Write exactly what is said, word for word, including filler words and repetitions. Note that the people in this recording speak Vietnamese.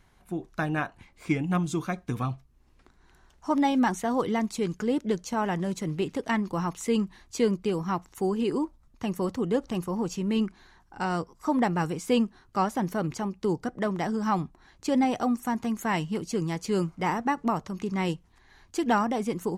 vụ tai nạn khiến năm du khách tử vong. Hôm nay, mạng xã hội lan truyền clip được cho là nơi chuẩn bị thức ăn của học sinh trường tiểu học Phú Hữu, thành phố Thủ Đức, thành phố Hồ Chí Minh, uh, không đảm bảo vệ sinh, có sản phẩm trong tủ cấp đông đã hư hỏng. Trưa nay, ông Phan Thanh Phải, hiệu trưởng nhà trường đã bác bỏ thông tin này. Trước đó, đại diện phụ